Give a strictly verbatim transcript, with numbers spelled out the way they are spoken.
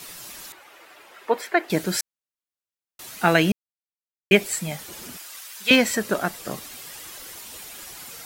V podstatě to se ale jinak věcně. Děje se to a to.